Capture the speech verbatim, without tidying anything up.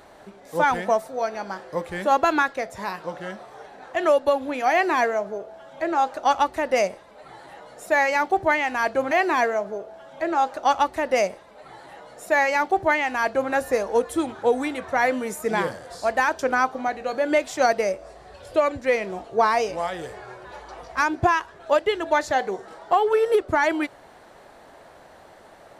Fan crofo onyama. Okay. So oba market ha. Okay. E na obo hu oye na areho. E na oka de. Say Yankopon ya na adom na areho. E na oka de. Say Yankopon ya na adom na say otum o win the primaries na. O da atwo na akoma de obe make sure that storm drain no why. Why? Ampa odi ni bo shadow. O win the primary